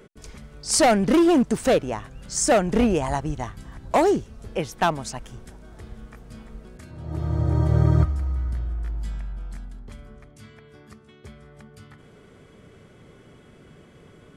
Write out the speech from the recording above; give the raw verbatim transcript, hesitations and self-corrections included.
Sonríe en tu feria, sonríe a la vida. Hoy estamos aquí.